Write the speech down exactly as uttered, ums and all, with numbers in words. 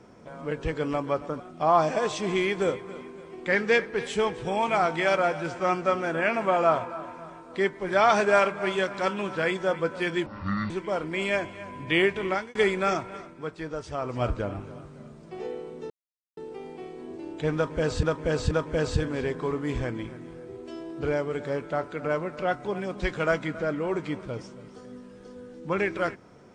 बैठे गल्लां बातां। आ है शहीद, कहंदे पिछों फोन आ गया राजस्थान का मैं रहन वाला कि पचास हजार रुपया कल नूं चाहीदा, बच्चे दी फीस भरनी है, डेट लंघ गई ना बच्चे दा साल मर जाना। कहंदा पैसे दा पैसे दा पैसे मेरे कोल भी है नहीं। ड्राइवर कहे ट्रक ड्राइवर ट्रक उन्हें उत्थे खड़ा किया, लोड किया, बड़े ट्रक